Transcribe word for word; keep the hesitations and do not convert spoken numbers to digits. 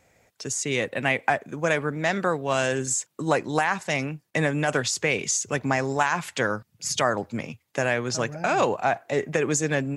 to see it. And I, I, what I remember was like laughing in another space. Like my laughter startled me that I was oh, like, wow. oh, uh, that it was in a